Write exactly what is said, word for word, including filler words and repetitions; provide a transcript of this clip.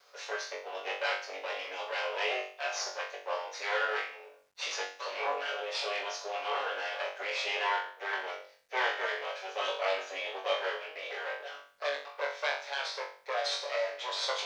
The first thing will get back to me by email right away, asked if I could volunteer, and she said, come on, man, let me show you what's going on, and I appreciate her very much, very, very much. Without, honestly, without her, I wouldn't be here right now. And a fantastic guest, and just such